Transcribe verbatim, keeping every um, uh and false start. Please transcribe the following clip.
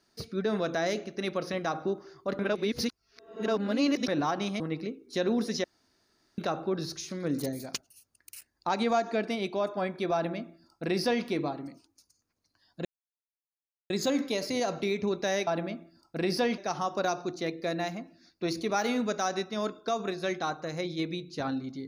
इस वीडियो में बताया कितने परसेंट आपको और मेरा मेरा मनी नहीं लानी है होने के लिए जरूर से चेक आपको डिस्क्रिप्शन में मिल जाएगा। आगे बात करते हैं एक और पॉइंट के बारे में, रिजल्ट के बारे में। रिजल्ट कैसे अपडेट होता है बारे में, रिजल्ट कहाँ पर आपको चेक करना है तो इसके बारे में बता देते हैं और कब रिजल्ट आता है ये भी जान लीजिए।